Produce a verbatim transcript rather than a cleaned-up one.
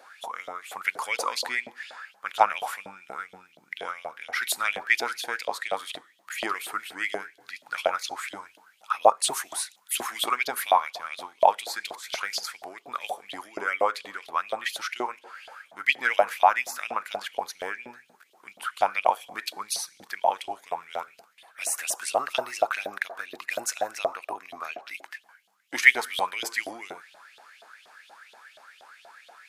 von Wendkreuz ausgehen. Man kann auch von ähm, der, der Schützenhalle in Petersensfeld ausgehen. Also es gibt vier oder fünf Wege, die nach Weihnachtshof führen. Aber zu Fuß. Zu Fuß oder mit dem Fahrrad. Ja. Also Autos sind doch strengstens verboten, auch um die Ruhe der Leute, die dort wandern, nicht zu stören. Wir bieten jedoch einen Fahrdienst an. Man kann sich bei uns melden und kann dann auch mit uns mit dem Auto hochgenommen werden. Was ist das Besondere an dieser kleinen Kapelle, die ganz einsam dort oben im Wald liegt? Ich denke, das Besondere ist die Ruhe.